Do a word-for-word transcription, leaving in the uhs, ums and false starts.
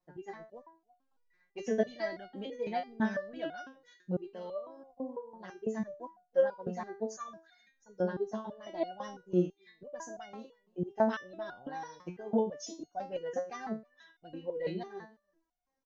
tớ visa Hàn Quốc. Cái trường tớ đi là được miễn gì đấy, nhưng mà nguy hiểm lắm, bởi vì tớ làm visa Hàn Quốc, tớ làm có visa Hàn Quốc xong xong tớ làm visa online Đài Loan, thì lúc ra sân bay ý, thì các bạn ấy bảo là cái cơ hội mà chị quay về là rất cao, bởi vì hồi đấy là